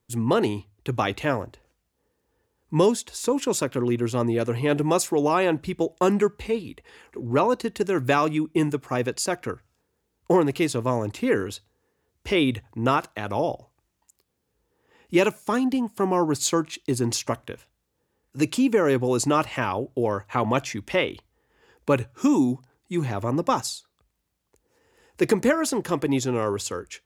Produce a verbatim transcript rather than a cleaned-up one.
money to buy talent. Most social sector leaders, on the other hand, must rely on people underpaid relative to their value in the private sector, or in the case of volunteers, paid not at all. Yet a finding from our research is instructive. The key variable is not how or how much you pay, but who you have on the bus. The comparison companies in our research